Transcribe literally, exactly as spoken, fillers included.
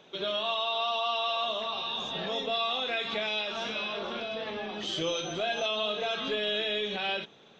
مبارکت شد ولادت